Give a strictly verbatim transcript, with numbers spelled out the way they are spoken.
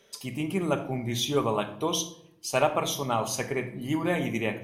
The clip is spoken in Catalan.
Qui tinguin la condició d'electors serà personal secret lliure i directe.